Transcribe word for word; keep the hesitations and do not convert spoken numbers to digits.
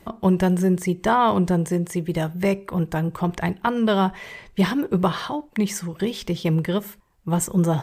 Und dann sind sie da und dann sind sie wieder weg und dann kommt ein anderer. Wir haben überhaupt nicht so richtig im Griff, was unser